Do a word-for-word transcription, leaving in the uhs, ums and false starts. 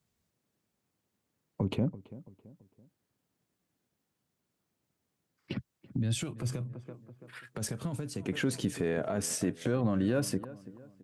Ok. Bien sûr, parce qu'ap- parce qu'après, en fait, il y a quelque chose qui fait assez peur dans l'I A, c'est